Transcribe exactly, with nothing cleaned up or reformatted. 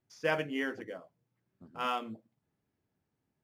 seven years ago. Mm-hmm. Um,